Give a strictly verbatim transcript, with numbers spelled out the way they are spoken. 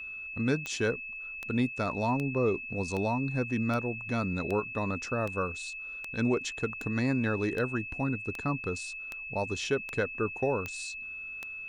Amidship, beneath that long boat, was a long heavy metalled gun that worked on a traverse, and which could command nearly every point of the compass, while the ship kept her course.